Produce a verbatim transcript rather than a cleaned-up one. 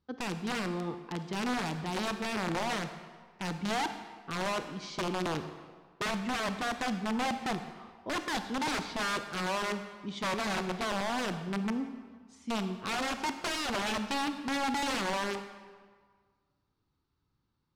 tàbí àwọn àjálù àdáyébá mìíràn tàbí àwọn ìṣẹ̀lẹ̀ ojú ọjọ́ tó burú jù. Ó sì tún lè ṣe àwọn ìṣòro àwùjọ mìíràn burú sí i. Àwọn pípẹ́ ọ̀rọ̀ ajé lórí àwọn